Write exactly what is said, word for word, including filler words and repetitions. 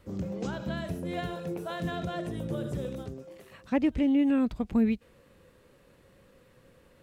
Radio Pleine Lune, trois point huit.